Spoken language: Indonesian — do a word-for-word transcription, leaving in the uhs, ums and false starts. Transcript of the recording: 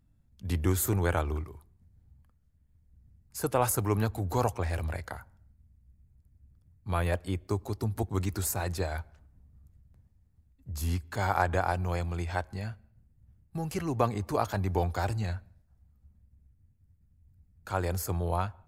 di Dusun Weralulu. Setelah sebelumnya kugorok leher mereka. Mayat itu kutumpuk begitu saja. Jika ada Ano yang melihatnya, mungkin lubang itu akan dibongkarnya. Kalian semua